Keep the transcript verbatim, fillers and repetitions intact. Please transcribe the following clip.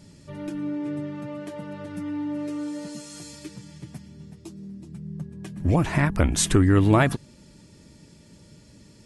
What happens to your life?